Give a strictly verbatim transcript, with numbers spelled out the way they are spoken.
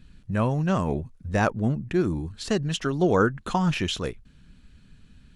"No, no, that won't do," said Mister Lord cautiously.